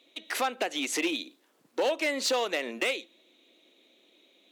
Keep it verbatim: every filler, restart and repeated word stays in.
ファンタジースリー冒険少年レイ。